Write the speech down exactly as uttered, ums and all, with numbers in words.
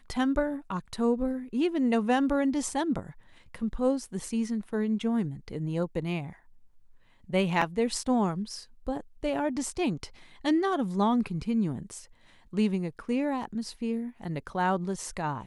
September, October, even November and December compose the season for enjoyment in the open air. They have their storms, but they are distinct and not of long continuance, leaving a clear atmosphere and a cloudless sky.